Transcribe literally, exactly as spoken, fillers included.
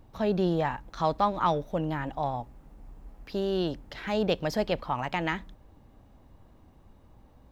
ค่อยดีอ่ะเขาต้องเอาคนงานออกพี่ให้เด็กมาช่วยเก็บของแล้วกันนะ